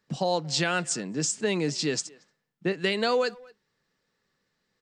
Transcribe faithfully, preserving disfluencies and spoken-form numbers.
Paul Johnson. This thing is just, they, they know what